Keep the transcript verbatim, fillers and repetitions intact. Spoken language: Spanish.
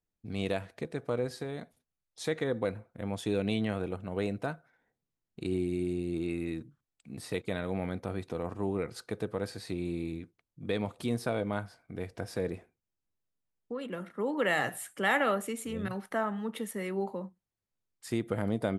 Mira, ¿qué te parece? Sé que, bueno, hemos sido niños de los noventa y sé que en algún momento has visto los Rugrats. ¿Qué te parece si vemos quién sabe más de esta serie? Uy, los Rugrats, claro, sí, sí, me Sí. gustaba mucho ese dibujo. Sí, pues a mí también.